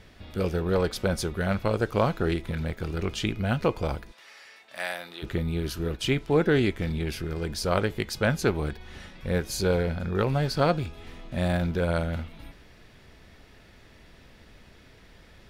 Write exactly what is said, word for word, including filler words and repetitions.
build a real expensive grandfather clock, or you can make a little cheap mantle clock. And you can use real cheap wood, or you can use real exotic, expensive wood. It's uh, a real nice hobby. And uh,